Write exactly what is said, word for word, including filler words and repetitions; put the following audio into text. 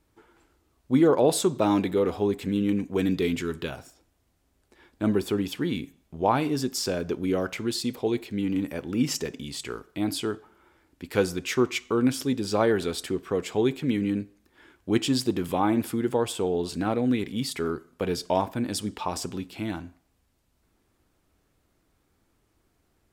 We are also bound to go to Holy Communion when in danger of death. Number thirty-three, why is it said that we are to receive Holy Communion at least at Easter? Answer, because the Church earnestly desires us to approach Holy Communion, which is the divine food of our souls, not only at Easter, but as often as we possibly can.